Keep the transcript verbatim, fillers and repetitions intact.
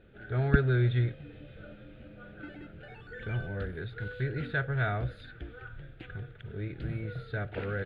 Don't worry, Luigi. Don't worry, this is a completely separate house. Completely separate.